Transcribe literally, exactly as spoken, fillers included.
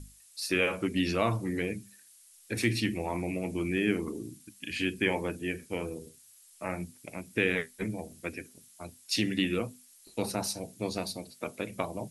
C'est un peu bizarre, mais effectivement, à un moment donné, euh, j'étais, on va dire, euh, un, un T M, on va dire un team leader dans un centre, dans un centre d'appel, pardon.